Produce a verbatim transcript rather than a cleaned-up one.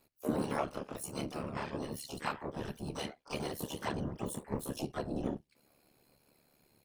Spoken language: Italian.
Fu inoltre presidente onorario delle società cooperative e delle società di mutuo soccorso cittadino.